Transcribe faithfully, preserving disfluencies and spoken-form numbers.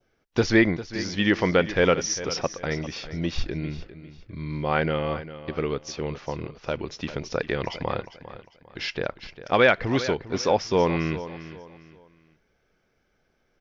Deswegen, dieses Video von Ben Taylor, das, das hat eigentlich mich in meiner Evaluation von Thibaults Defense da eher nochmal bestärkt. Aber ja, Caruso ist auch so ein